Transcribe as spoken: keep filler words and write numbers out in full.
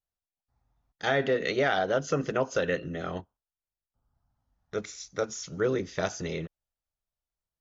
I did, yeah, that's something else I didn't know. That's that's really fascinating.